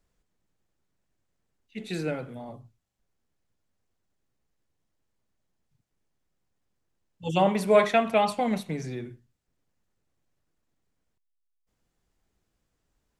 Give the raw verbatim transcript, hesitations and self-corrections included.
Hiç izlemedim abi. O zaman biz bu akşam Transformers mı izleyelim?